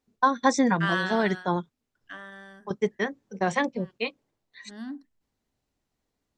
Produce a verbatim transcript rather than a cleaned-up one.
아, 사진을 안 받아서 아, 이랬다. 아, 어쨌든 내가 생각해 음, 볼게. 음.